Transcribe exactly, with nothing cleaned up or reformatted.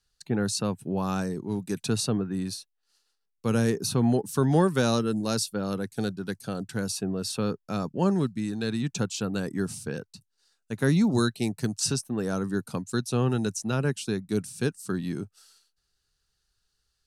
asking ourselves why. We'll get to some of these. But I so more, for more valid and less valid, I kind of did a contrasting list. So uh, one would be, Annetta, you touched on that, you're fit. Like, are you working consistently out of your comfort zone and it's not actually a good fit for you?